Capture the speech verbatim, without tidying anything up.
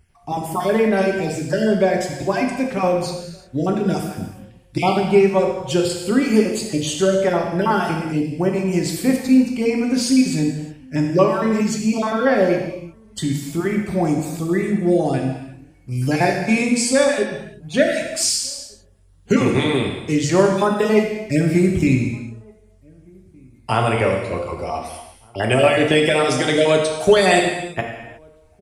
On Friday night, as the Diamondbacks blanked the Cubs one to nothing, Gallen gave up just three hits and struck out nine in winning his fifteenth game of the season and lowering his E R A to three point three one. That being said, Jakes, who mm-hmm. is your Monday M V P? I'm going to go with Coco Gauff. I know you're thinking I was going to go with Quinn.